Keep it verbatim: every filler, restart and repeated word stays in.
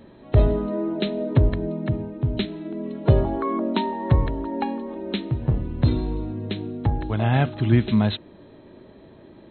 When I have to leave my